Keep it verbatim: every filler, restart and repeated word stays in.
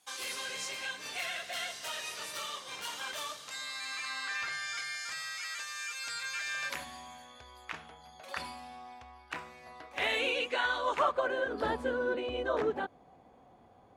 笑顔誇る祭りの歌